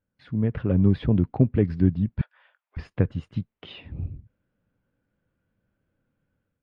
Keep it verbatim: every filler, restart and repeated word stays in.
Soumettre la notion de complexe d'Oedipe aux statistiques.